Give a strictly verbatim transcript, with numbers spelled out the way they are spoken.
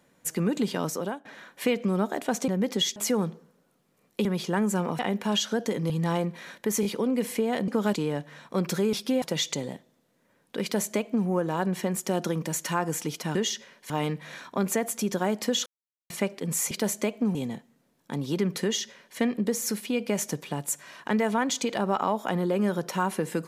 Sieht gemütlich aus, oder? Fehlt nur noch etwas in der Mitte Station. Ich drehe mich langsam auf ein paar Schritte in den hinein, bis ich ungefähr in die Garage gehe und drehe ich gehe auf der Stelle. Durch das deckenhohe Ladenfenster dringt das Tageslicht rein und setzt die drei Tische perfekt ins Licht das Deckenhähne. An jedem Tisch finden bis zu vier Gäste Platz. An der Wand steht aber auch eine längere Tafel für